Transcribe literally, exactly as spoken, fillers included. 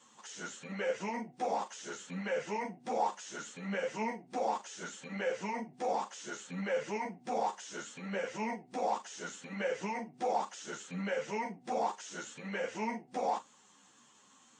boxes, metal boxes, metal boxes, metal boxes, metal boxes, metal boxes, metal boxes, metal boxes, metal boxes, metal boxes.